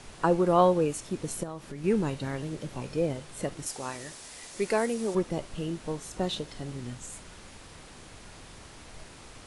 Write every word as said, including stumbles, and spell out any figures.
"I would always keep a cell for you, my darling, if I did," said the squire, regarding her with that painful, special tenderness.